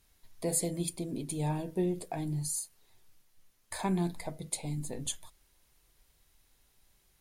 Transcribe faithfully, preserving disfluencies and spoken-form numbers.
dass er nicht dem Idealbild eines Cunard-Kapitäns entsprach.